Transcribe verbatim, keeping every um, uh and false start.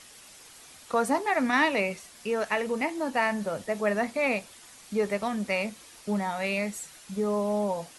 Cosas normales y o- algunas no tanto. ¿Te acuerdas que yo te conté una vez, yo